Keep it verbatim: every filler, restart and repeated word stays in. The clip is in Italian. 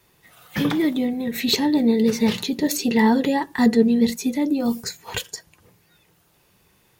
Figlio di un ufficiale nell'esercito, si laurea ad Università di Oxford.